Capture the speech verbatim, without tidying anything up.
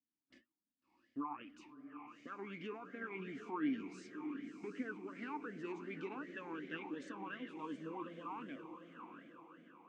Right. Now when you get up there and you freeze. Because what happens is we get up there and think, well, someone else knows more than what I know.